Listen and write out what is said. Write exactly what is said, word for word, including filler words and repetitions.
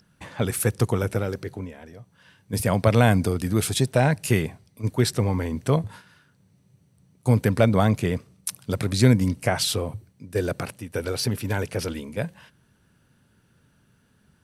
all'effetto collaterale pecuniario. Ne stiamo parlando di due società che in questo momento, contemplando anche la previsione di incasso della partita, della semifinale casalinga,